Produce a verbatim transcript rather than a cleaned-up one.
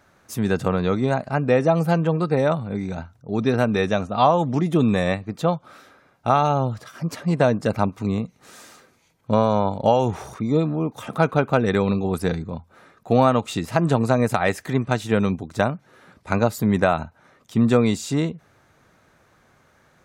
있습니다. 저는 여기 한 네 장 산 정도 돼요. 여기가 오대산 네 장 산. 아우 물이 좋네. 그쵸? 아우 한창이다 진짜 단풍이. 어, 어우 이거 물 콸콸콸콸 내려오는 거 보세요 이거. 공한옥 씨 산 정상에서 아이스크림 파시려는 복장 반갑습니다. 김정희 씨